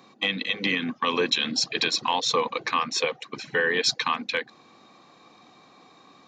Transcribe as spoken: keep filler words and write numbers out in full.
In Indian religions, it is also a concept with various contexts.